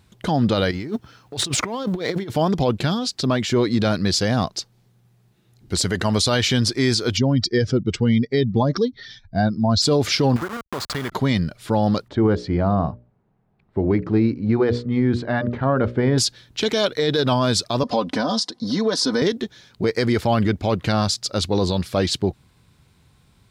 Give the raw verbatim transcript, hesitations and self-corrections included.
com dot a u or subscribe wherever you find the podcast to make sure you don't miss out. Pacific Conversations is a joint effort between Ed Blakely and myself, Sean Britton, plus Tina Quinn from two S E R. For weekly U S news and current affairs, check out Ed and I's other podcast, U S of Ed, wherever you find good podcasts, as well as on Facebook.